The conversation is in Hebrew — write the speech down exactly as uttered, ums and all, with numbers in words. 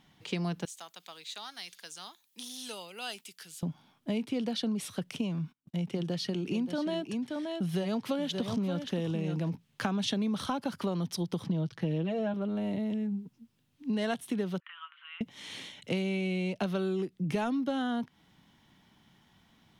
הקימו את הסטארט-אפ הראשון, היית כזו? לא, לא הייתי כזו. הייתי ילדה של משחקים, הייתי ילדה של אינטרנט, והיום כבר יש תוכניות כאלה, גם כמה שנים אחר כך כבר נוצרו תוכניות כאלה, אבל נאלצתי לוותר על זה. אבל גם ב...